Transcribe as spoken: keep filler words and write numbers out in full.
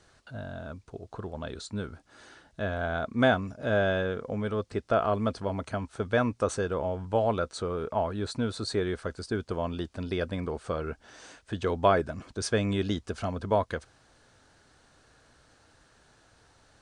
eh, på corona just nu. Eh, men eh, om vi då tittar allmänt på vad man kan förvänta sig då av valet, så ja, just nu så ser det ju faktiskt ut att vara en liten ledning då för, för Joe Biden. Det svänger ju lite fram och tillbaka.